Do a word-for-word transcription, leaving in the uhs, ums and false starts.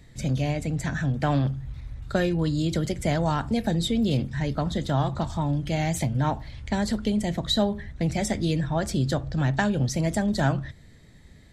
情嘅政策行動。據會議組織者話，呢份宣言係講述咗各項嘅承諾，加速經濟復甦，並且實現可持續同埋包容性嘅增長。